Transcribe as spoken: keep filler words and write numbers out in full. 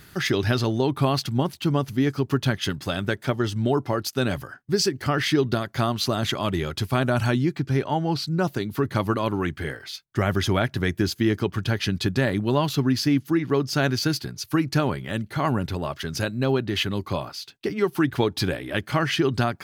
CarShield has a low-cost month-to-month vehicle protection plan that covers more parts than ever. Visit carshield.com slash audio to find out how you could pay almost nothing for covered auto repairs. Drivers who activate this vehicle protection today will also receive free roadside assistance, free towing, and car rental options at no additional cost. Get your free quote today at carshield dot com.